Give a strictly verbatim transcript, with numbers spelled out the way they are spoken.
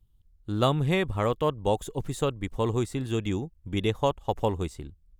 লম্হে ভাৰতত বক্স অফিচত বিফল হৈছিল যদিও বিদেশত সফল হৈছিল।